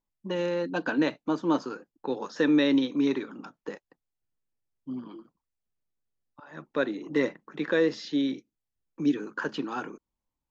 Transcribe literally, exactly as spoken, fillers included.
で、なんかね、ますますこう鮮明に見えるようになって、うん、やっぱりね、繰り返し見る価値のある